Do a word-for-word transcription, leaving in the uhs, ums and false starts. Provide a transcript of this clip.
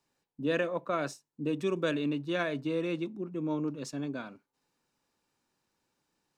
Jeere Ocass nde Diourbel ene jeyaa e jeereji ɓurɗi mawnude e Sénégal.